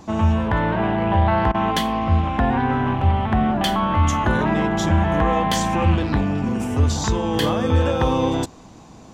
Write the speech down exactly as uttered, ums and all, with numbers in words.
Twenty-two grubs from beneath the soil.